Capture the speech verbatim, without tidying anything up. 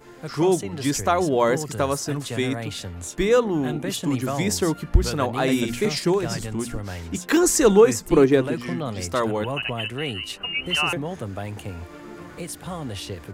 jogo de Star Wars que estava sendo feito pelo estúdio Visceral, que por sinal a E A fechou esse estúdio e cancelou esse projeto de, de Star Wars.